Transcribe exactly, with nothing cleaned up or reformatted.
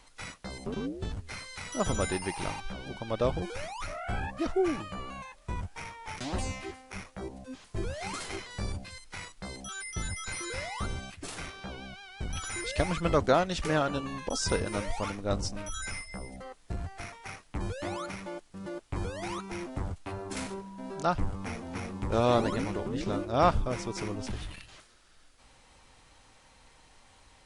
Machen wir den Weg lang. Wo kommen wir da hoch? Juhu! Ich kann mich mir doch gar nicht mehr an den Boss erinnern von dem Ganzen. Na? Ja, dann gehen wir doch nicht lang. Ach, das wird aber lustig.